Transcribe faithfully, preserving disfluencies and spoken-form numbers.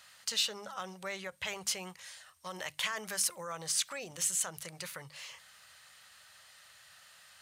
competition on where you're painting on a canvas or on a screen. This is something different.